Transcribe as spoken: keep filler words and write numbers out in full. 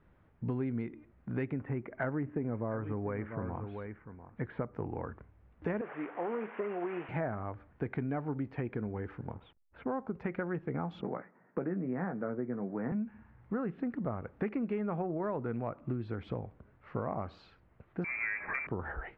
Believe me, they can take everything of ours, everything away, of from ours us, away from us, except the Lord. That is the only thing we have that can never be taken away from us. This world could take everything else away. But in the end, are they going to win? Really think about it. They can gain the whole world and what? Lose their soul. For us, this is temporary.